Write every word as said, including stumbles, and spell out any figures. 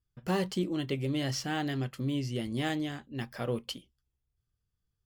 Chapati unategemea sana matumizi ya nyanya na karoti.